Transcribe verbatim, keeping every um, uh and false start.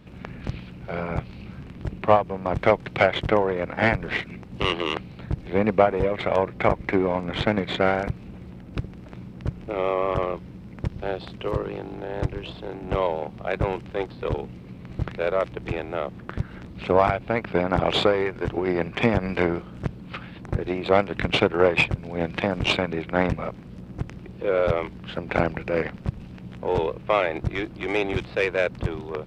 uh, problem. I talked to Pastorian Anderson. Mm-hmm. Is there anybody else I ought to talk to on the Senate side? Uh, Pastorian Anderson? No, I don't think so. That ought to be enough. So I think then I'll say that we intend to, that he's under consideration. We intend to send his name up uh, sometime today. Oh, fine. You you mean you'd say that to... Uh,